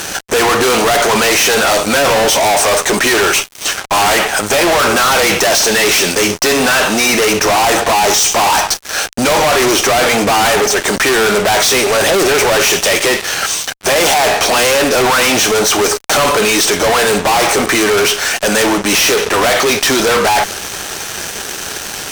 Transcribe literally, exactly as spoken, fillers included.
They were doing reclamation of metals off of computers. All right, they were not a destination. They did not need a drive-by spot. Nobody was driving by with their computer in the back seat and went, hey, there's where I should take it. They had planned arrangements with companies to go in and buy computers, and they would be shipped directly to their back